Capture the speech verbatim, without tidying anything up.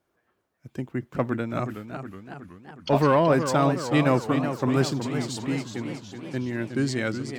I think we've covered enough. Overall, it sounds, you know, from, from listening to you speak and, and your enthusiasm,